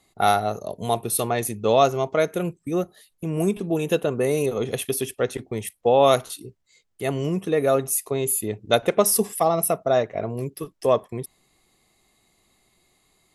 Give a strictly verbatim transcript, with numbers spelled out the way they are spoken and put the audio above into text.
a uma pessoa mais idosa, é uma praia tranquila e muito bonita também. As pessoas praticam esporte e é muito legal de se conhecer. Dá até para surfar lá nessa praia, cara, muito top, muito